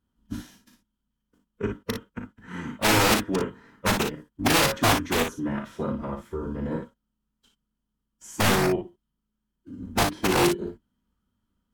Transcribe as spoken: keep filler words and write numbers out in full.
I like what... Okay, we have to address Matt Flemhoff for a minute. So, the kid